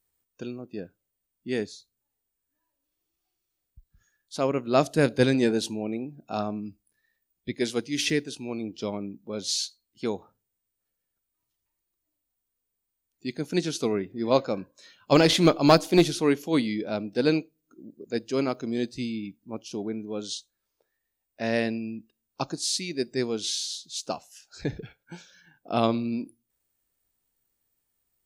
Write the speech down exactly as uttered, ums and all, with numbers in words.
Dylan not here? Yes. So I would have loved to have Dylan here this morning, um, because what you shared this morning, John, was, yo, you can finish your story. You're welcome. I want actually, I might finish your story for you. Um, Dylan, they joined our community, not sure when it was, and I could see that there was stuff. um,